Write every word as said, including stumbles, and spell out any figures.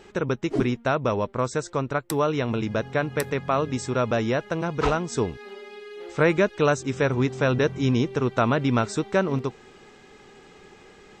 Terbetik berita bahwa proses kontraktual yang melibatkan P T PAL di Surabaya tengah berlangsung. Fregat kelas Iver Huitfeldt ini terutama dimaksudkan untuk